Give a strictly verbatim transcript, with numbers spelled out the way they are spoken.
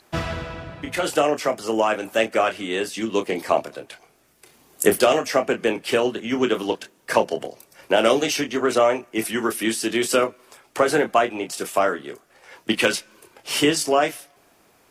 Because Donald Trump is alive, and thank God he is, you look incompetent. If Donald Trump had been killed, you would have looked culpable. Not only should you resign, if you refuse to do so, President Biden needs to fire you. Because his life